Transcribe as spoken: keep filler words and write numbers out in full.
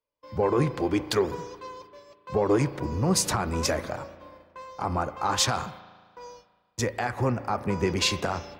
বড়ই পবিত্র, বড়ই পুণ্যস্থানী জায়গা। আমার আশা যে এখন আপনি দেবী সীতা